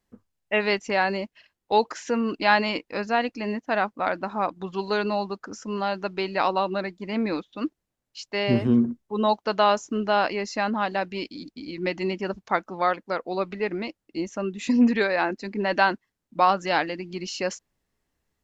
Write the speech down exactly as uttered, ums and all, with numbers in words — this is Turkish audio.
Evet yani o kısım yani özellikle ne taraflar daha buzulların olduğu kısımlarda belli alanlara giremiyorsun. Hı İşte hı. bu noktada aslında yaşayan hala bir i- i- medeniyet ya da farklı varlıklar olabilir mi? İnsanı düşündürüyor yani. Çünkü neden bazı yerlere giriş yasak?